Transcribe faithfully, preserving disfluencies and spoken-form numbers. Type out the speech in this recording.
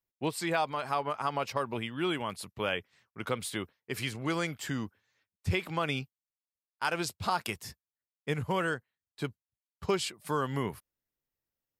We'll see how much how how much hardball he really wants to play when it comes to if he's willing to take money out of his pocket in order to push for a move.